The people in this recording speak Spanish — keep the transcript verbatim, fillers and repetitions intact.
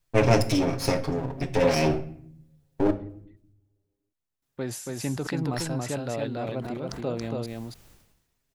narrativa, o sea, como literal. Pues, pues siento que es más hacia el lado de la narrativa, todavía, todavía